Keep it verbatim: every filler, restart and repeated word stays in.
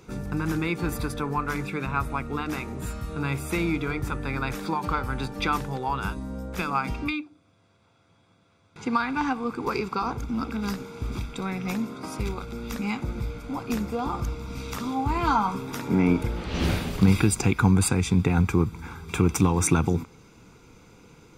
And then the Meepers just are wandering through the house like lemmings, and they see you doing something and they flock over and just jump all on it. They're like, meep. Do you mind if I have a look at what you've got? I'm not going to do anything. See what, yeah, what you've got. Oh, wow. Meep. Meepers take conversation down to, a, to its lowest level.